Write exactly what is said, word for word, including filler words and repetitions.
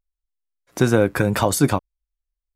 这个可能考试考